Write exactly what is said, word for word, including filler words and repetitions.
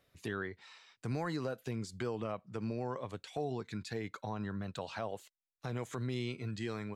theory. The more you let things build up, the more of a toll it can take on your mental health. I know for me, in dealing